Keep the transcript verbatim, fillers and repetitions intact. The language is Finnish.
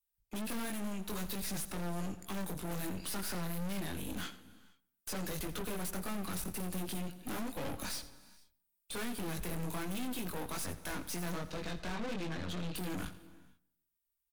Minkälainen on tuhatyhdeksänsataaluvun alkupuolen saksalainen nenäliina? Se on tehty tukevasta kankaasta tietenkin ja on kookas. Joidenkin lähteiden mukaan niinkin kookas, että sitä saattoi käyttää huivina, jos oli kylmä.